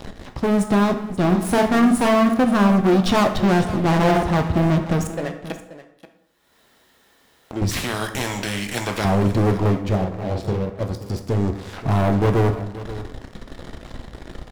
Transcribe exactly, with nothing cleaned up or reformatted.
Please don't, don't suffer in silence at home. Reach out to us. Let us help you make those connections. Here in the in the valley do a great job also of assisting, um, whether